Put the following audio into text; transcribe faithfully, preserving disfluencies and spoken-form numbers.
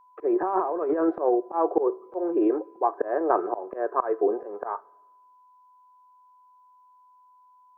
其他考慮因素包括風險或者銀行嘅貸款政策。